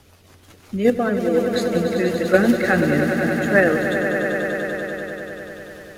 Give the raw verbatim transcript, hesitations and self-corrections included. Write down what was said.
Nearby walks include the Grand Canyon and Trail to